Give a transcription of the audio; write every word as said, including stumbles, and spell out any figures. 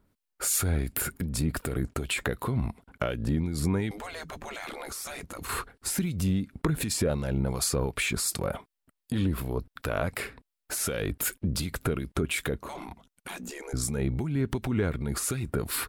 Сайт дикторы точка ком – один из наиболее популярных сайтов среди профессионального сообщества. Или вот так. Сайт дикторы точка ком – один из наиболее популярных сайтов